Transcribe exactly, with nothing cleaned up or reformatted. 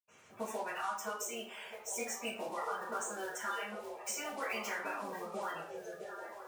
Perform an autopsy. Six people were unconscious at the time. Two were injured, but only one.